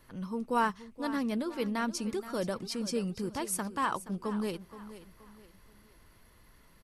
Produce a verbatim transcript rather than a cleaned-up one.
Hôm qua, Ngân hàng Nhà nước Việt Nam chính thức khởi động chương trình thử thách sáng tạo cùng công nghệ.